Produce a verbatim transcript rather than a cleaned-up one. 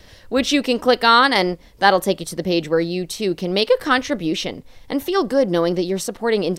which you can click on, and that'll take you to the page where you too can make a contribution and feel good knowing that you're supporting independent